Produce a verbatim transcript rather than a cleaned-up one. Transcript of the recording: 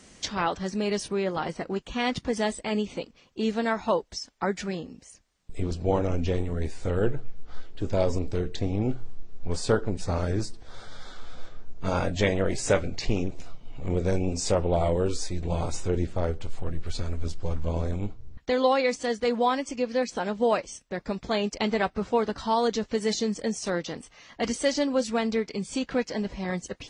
child has made us realize that we can't possess anything, even our hopes, our dreams. He was born on January third, two thousand thirteen, was circumcised uh, January seventeenth, and within several hours he'd lost thirty-five to forty percent of his blood volume. Their lawyer says they wanted to give their son a voice. Their complaint ended up before the College of Physicians and Surgeons. A decision was rendered in secret and the parents appealed.